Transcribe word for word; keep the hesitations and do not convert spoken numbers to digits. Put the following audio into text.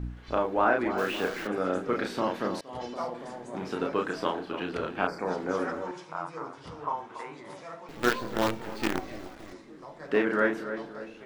Uh, why we worship from the book of Psalms, from Psalms into the book of Psalms, which is a pastoral melody. Verses one to two. David writes,